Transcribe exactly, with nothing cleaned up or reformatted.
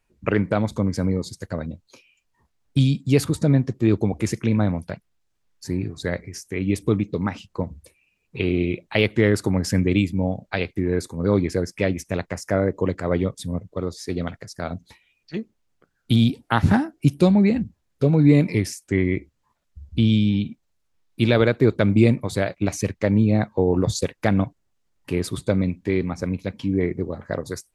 rentamos con mis amigos esta cabaña. Y, y es justamente, te digo, como que ese clima de montaña, ¿sí? O sea, este, y es pueblito mágico. Eh, hay actividades como el senderismo, hay actividades como de, oye, ¿sabes qué? Ahí está la cascada de Cola de Caballo, si no recuerdo si se llama la cascada. Sí. Y, ajá, y todo muy bien, todo muy bien, este, y, y la verdad, te digo, también, o sea, la cercanía o lo cercano, que es justamente Mazamitla aquí de, de Guadalajara, o sea, es